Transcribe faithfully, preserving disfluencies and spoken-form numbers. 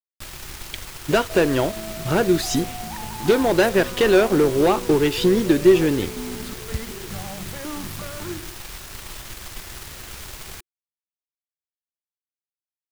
D'Artagnan, radouci, demanda vers quelle heure le roi aurait fini de déjeuner.